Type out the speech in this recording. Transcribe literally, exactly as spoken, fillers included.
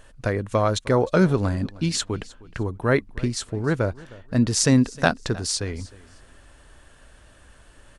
They advised go overland eastward to a great peaceful river and descend that to the sea.